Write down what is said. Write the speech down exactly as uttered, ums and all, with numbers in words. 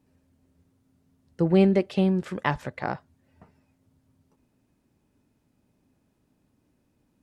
The wind that came from Africa.